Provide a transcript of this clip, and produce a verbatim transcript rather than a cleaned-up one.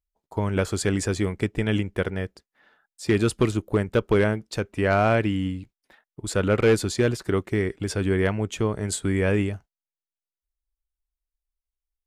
con la socialización que tiene el internet. Si ellos por su cuenta pudieran chatear y usar las redes sociales, creo que les ayudaría mucho en su día a día.